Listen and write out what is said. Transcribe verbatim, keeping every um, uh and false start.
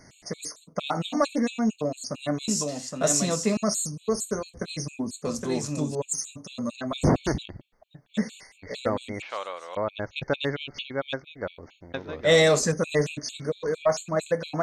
você escutar, não Marília Mendonça, né? Mendonça, né? Assim, mas... eu tenho umas duas ou três músicas três do, do Luan Santana, né? Mas... Então, em Chororó, né? Sertanejo antigo é mais legal. Assim, é, legal. é, o sertanejo antigo eu acho mais legal, mas